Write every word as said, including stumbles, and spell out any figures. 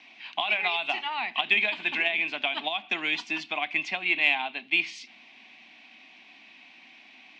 I don't either. I do go for the Dragons. I don't like the Roosters, but I can tell you now that this